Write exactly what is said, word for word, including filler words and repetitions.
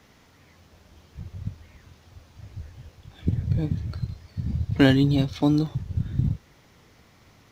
la línea de fondo